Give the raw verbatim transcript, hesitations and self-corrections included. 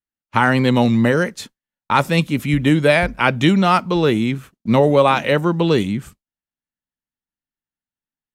hiring them on merit. I think if you do that, I do not believe, nor will I ever believe,